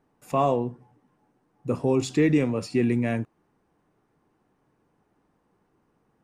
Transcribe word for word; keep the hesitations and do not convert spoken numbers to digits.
Foul! The whole stadium was yelling angrily.